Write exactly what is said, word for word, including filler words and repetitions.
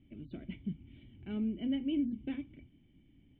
I'm sorry. um, and that means back